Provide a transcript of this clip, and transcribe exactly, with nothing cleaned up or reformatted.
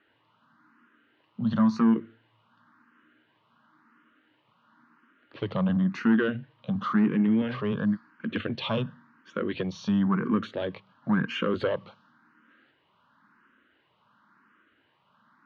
We can also click on a new trigger and create a new one, create a, new, a different type so that we can see what it looks like when it shows up.